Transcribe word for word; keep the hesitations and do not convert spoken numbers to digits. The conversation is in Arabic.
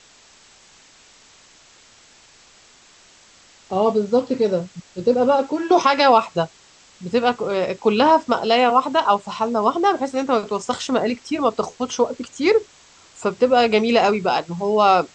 اه بالظبط كده. بتبقى بقى كله حاجة واحدة، بتبقى ك- كلها في مقلاية واحدة او في حلة واحدة، بحيث ان انت ما بتوسخش مقالي كتير، ما بتاخدش وقت كتير. فبتبقى جميلة قوي بقى ان هو